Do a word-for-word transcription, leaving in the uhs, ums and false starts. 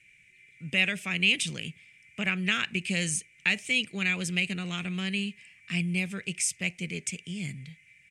better financially, but I'm not, because I think when I was making a lot of money, I never expected it to end.